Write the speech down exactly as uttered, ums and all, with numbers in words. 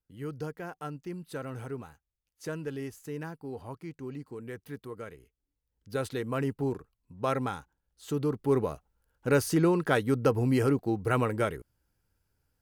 युद्धका अन्तिम चरणहरूमा, चन्दले सेनाको हकी टोलीको नेतृत्व गरे, जसले मणिपुर, बर्मा, सुदूर पूर्व र सिलोनका युद्धभूमिहरूको भ्रमण गऱ्यो।